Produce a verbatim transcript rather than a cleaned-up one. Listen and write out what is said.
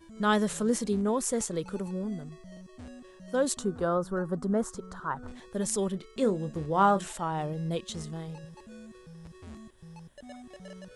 Neither Felicity nor Cecily could have warned them. Those two girls were of a domestic type that assorted ill with the wildfire in nature's vein.